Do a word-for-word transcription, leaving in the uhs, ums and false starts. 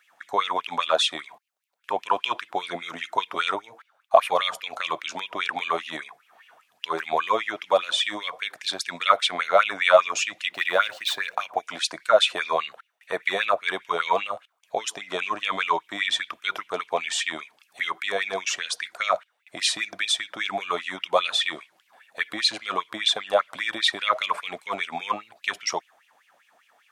τυπικό έργο Κιμπαλασίου. Το πρωτότυπο δημιουργικό του έργο αφορά στον καλοπισμό του ηρμολογίου. Το ηρμολόγιο του Παλασίου απέκτησε στην πράξη μεγάλη διάδοση και κυριάρχησε αποκλειστικά σχεδόν επί ένα περίπου αιώνα ως την καινούργια μελοποίηση του Πέτρου Πελοποννησίου, η οποία είναι ουσιαστικά η σύντμηση του ηρμολογίου του Παλασίου. Επίσης μελοποίησε μια πλήρη σειρά καλοφωνικών ηρμών και στους